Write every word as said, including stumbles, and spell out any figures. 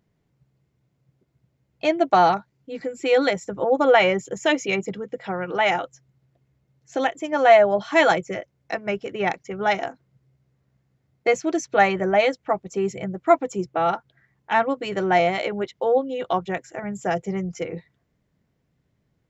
In the bar, you can see a list of all the layers associated with the current layout. Selecting a layer will highlight it and make it the active layer. This will display the layer's properties in the Properties bar and will be the layer in which all new objects are inserted into.